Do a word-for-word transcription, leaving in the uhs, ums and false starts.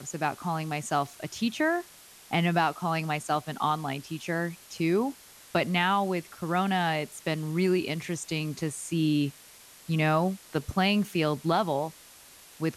about calling myself a teacher and about calling myself an online teacher too. But now with Corona, it's been really interesting to see, you know, the playing field level with